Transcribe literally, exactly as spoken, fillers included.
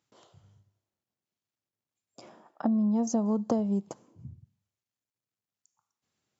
а меня зовут давид